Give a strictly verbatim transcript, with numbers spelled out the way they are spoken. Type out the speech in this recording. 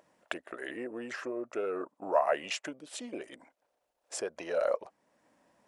Particularly, we should uh, rise to the ceiling, said the Earl.